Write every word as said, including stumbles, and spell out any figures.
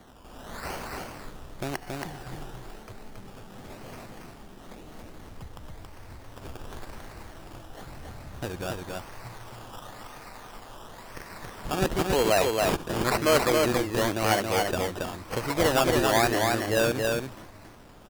Höger, höger. Some people like, like, most most people don't know how to hold them. If you get a number one and one and